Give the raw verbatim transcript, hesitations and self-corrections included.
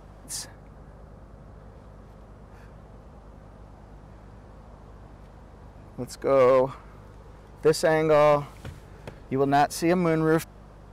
Let's go this angle. You will not see a moonroof.